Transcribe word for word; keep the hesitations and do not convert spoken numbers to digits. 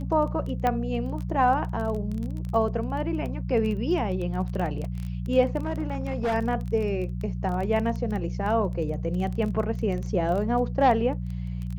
un poco y también mostraba a, un, a otro madrileño que vivía ahí en Australia. Y ese madrileño ya na- eh, que estaba ya nacionalizado o que ya tenía tiempo residenciado en Australia,